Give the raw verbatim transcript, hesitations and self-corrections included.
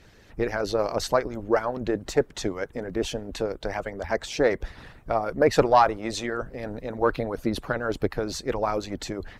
It has a, a slightly rounded tip to it in addition to, to having the hex shape. Uh, it makes it a lot easier in, in working with these printers because it allows you to